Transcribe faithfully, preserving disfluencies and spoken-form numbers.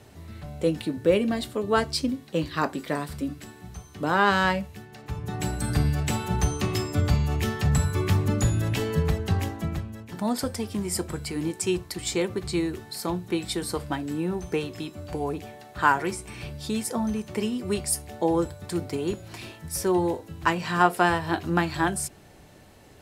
Thank you very much for watching and happy crafting. Bye! I'm also taking this opportunity to share with you some pictures of my new baby boy, Harris. He's only three weeks old today, so I have uh, my hands